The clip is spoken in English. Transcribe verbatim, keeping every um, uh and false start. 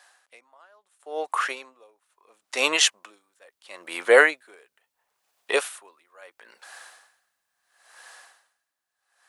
A mild full cream loaf of Danish blue that can be very good if fully ripened.